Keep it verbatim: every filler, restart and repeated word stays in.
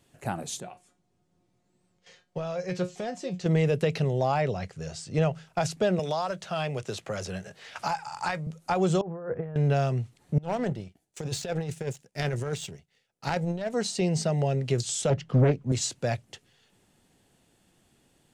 kind of stuff. Well, it's offensive to me that they can lie like this. You know, I spend a lot of time with this president. I, I, I was over in um, Normandy for the seventy-fifth anniversary. I've never seen someone give such great respect